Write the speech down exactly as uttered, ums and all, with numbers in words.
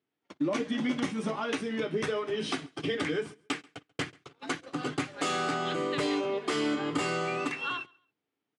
Leute, die mindestens so alt sind wie der Peter und ich, kennen das.